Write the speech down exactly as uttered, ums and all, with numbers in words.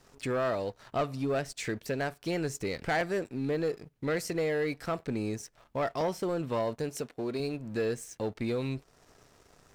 withdrawal of U S troops in Afghanistan. Private mercenary companies are also involved in supporting this opium